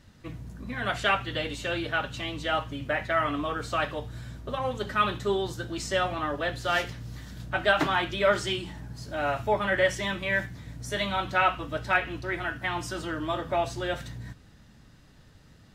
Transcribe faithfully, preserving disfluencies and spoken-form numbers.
I'm here in our shop today to show you how to change out the back tire on a motorcycle with all of the common tools that we sell on our website. I've got my D R Z uh, four hundred S M here sitting on top of a Titan three hundred pound scissor motocross lift.